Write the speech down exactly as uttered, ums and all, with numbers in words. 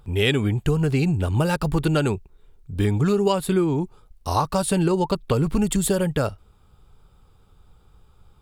నేను వింటోన్నది నమ్మలేకపోతున్నాను! బెంగుళూరు వాసులు ఆకాశంలో ఒక తలుపును చూశారంట!